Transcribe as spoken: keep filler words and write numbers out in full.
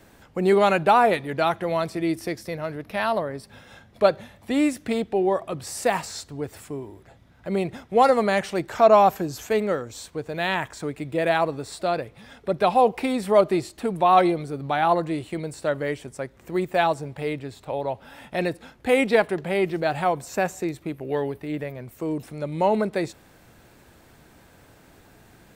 When you go on a diet, your doctor wants you to eat sixteen hundred calories. But these people were obsessed with food. I mean, one of them actually cut off his fingers with an axe so he could get out of the study. But the whole Keyes wrote these two volumes of the Biology of Human Starvation. It's like three thousand pages total. And it's page after page about how obsessed these people were with eating and food from the moment they